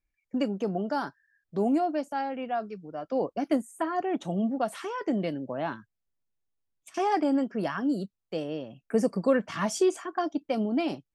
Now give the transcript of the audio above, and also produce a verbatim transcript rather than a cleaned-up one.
근데 그게 뭔가 농협의 쌀이라기보다도 하여튼 쌀을 정부가 사야 된다는 거야. 사야 되는 그 양이 있대. 그래서 그거를 다시 사가기 때문에